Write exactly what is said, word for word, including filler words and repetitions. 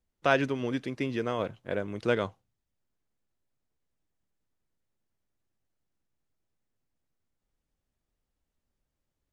metade do mundo e tu entendia na hora. Era muito legal.